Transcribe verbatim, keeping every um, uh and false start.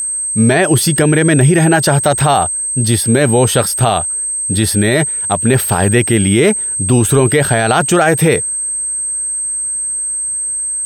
میں اسی کمرے میں نہیں رہنا چاہتا تھا جس میں وہ شخص تھا جس نے اپنے فائدے کے لیے دوسروں کے خیالات چرائے تھے۔